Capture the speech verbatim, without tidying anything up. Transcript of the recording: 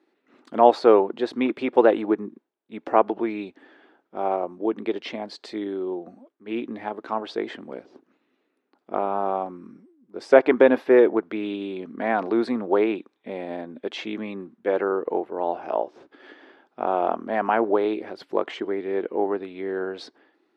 And also just meet people that you wouldn't, you probably um, wouldn't get a chance to meet and have a conversation with. Um, the second benefit would be, man, losing weight and achieving better overall health. Uh, man, my weight has fluctuated over the years,